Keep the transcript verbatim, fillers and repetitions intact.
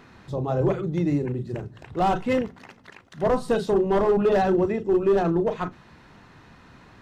Soomaaliya wax u diidayna ma jiraan laakiin process oo maro u leeyahay wadiiq u leeyahay lagu xaq